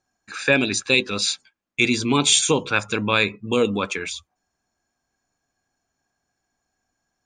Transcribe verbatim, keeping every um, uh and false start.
family status, it is much sought after by birdwatchers.